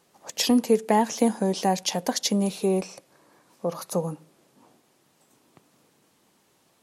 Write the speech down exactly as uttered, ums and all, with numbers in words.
Учир нь тэр байгалийн хуулиар чадах чинээхээ л ургац өгнө.